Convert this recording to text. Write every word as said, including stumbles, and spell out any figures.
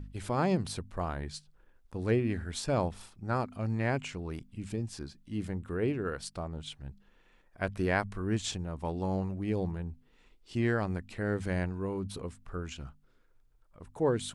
If I am surprised, the lady herself not unnaturally evinces even greater astonishment at the apparition of a lone wheelman here on the caravan roads of Persia. Of course,